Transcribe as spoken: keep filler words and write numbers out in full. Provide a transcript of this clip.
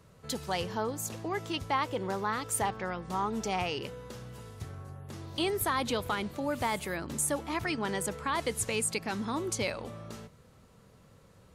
to play host or kick back and relax after a long day. Inside, you'll find four bedrooms, so everyone has a private space to come home to.